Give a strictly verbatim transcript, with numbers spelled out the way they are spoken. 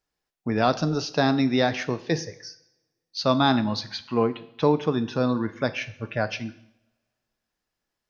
Without understanding the actual physics, some animals exploit total internal reflection for catching.